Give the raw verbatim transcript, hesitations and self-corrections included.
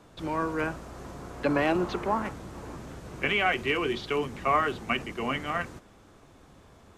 More uh, demand than supply. Any idea where these stolen cars might be going, Art?